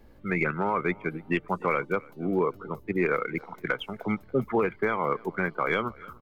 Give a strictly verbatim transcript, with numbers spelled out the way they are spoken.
mais également avec des, des pointeurs laser pour euh, présenter les, les constellations, comme on pourrait le faire euh, au planétarium,